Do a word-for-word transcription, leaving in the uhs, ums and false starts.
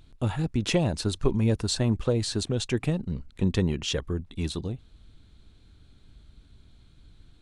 "A happy chance has put me at the same place as Mister Kenton," continued Shepard easily.